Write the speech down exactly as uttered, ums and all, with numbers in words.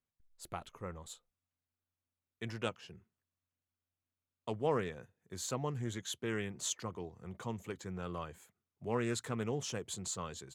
spat Kronos. Introduction. A warrior is someone who's experienced struggle and conflict in their life. Warriors come in all shapes and sizes.